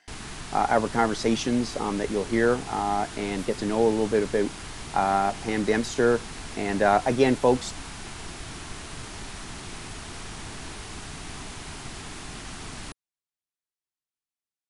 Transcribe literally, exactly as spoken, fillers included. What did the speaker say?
uh, our conversations um, that you'll hear uh, and get to know a little bit about uh, Pam Dempster. And uh, again, folks,